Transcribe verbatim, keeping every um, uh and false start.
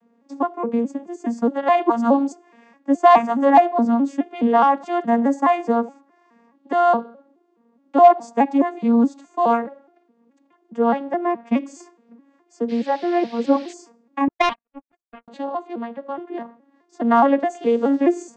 What would be synthesis of the ribosomes? The size of the ribosomes should be larger than the size of the dots that you have used for drawing the matrix. So these are the ribosomes and that is the structure of your mitochondria. So now let us label this.